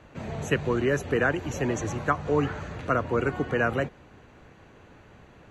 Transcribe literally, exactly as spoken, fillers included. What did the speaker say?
se podría esperar y se necesita hoy para poder recuperar la